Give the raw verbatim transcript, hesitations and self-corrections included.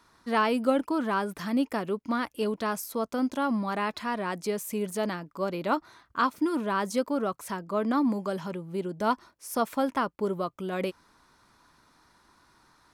रायगढको राजधानीका रूपमा एउटा स्वतन्त्र मराठा राज्य सिर्जना गरेर आफ्नो राज्यको रक्षा गर्न मुगलहरूविरुद्ध सफलतापूर्वक लडे।